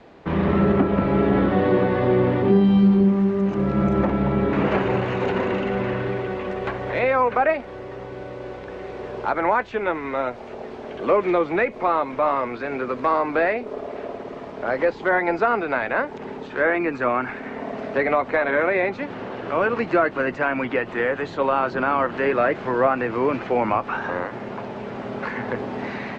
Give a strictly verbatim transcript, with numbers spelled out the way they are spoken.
Hey, old buddy. I've been watching them uh, loading those napalm bombs into the bomb bay. I guess Swearingen's on tonight, huh? Swearingen's on. Taking off kind of early, ain't you? Oh, it'll be dark by the time we get there. This allows an hour of daylight for rendezvous and form up. Uh.